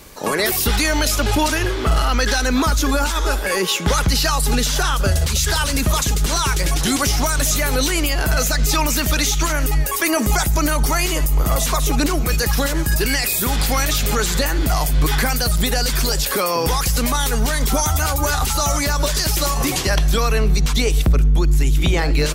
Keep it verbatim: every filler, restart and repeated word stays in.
Und jetzt zu dir, Mister Pudding, mit deinem Macho-Gehabe. Ich rock dich aus wie eine Schabe, wie Stalin die Faschenplage. Du überschreitest hier eine Linie, Sanktionen sind für dich drin. Finger weg von der Ukraine, es war schon genug mit der Krim. Der nächste ukrainische Präsident, auch bekannt als Vitali Klitschko. Boxt in meinem Ringpartner, well, sorry, aber ist so. Diktatoren wie dich verputze ich wie ein Gerät.